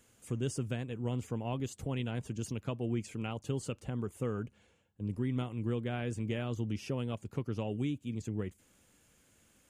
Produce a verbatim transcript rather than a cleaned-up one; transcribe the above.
for this event. It runs from August twenty-ninth, so just in a couple weeks from now, till September third. And the Green Mountain Grill guys and gals will be showing off the cookers all week, eating some great